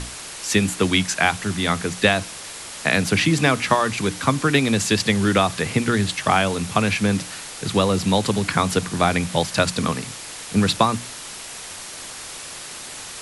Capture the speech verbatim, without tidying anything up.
since the weeks after Bianca's death. And so she's now charged with comforting and assisting Rudolph to hinder his trial and punishment, as well as multiple counts of providing false testimony. In response,